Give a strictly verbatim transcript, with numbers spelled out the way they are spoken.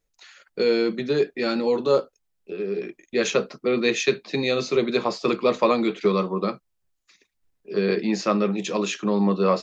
Ee, bir de yani orada e, yaşattıkları dehşetin yanı sıra bir de hastalıklar falan götürüyorlar buradan. Ee, insanların hiç alışkın olmadığı